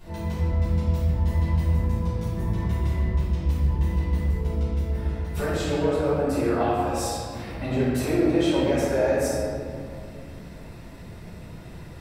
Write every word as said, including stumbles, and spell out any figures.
French doors open to your office, and your two additional guest beds